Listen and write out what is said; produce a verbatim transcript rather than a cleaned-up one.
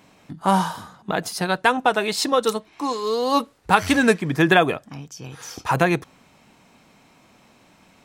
아, 마치 제가 땅바닥에 심어져서 끄ꯛ 박히는 느낌이 들더라고요. 알지 알지. 바닥에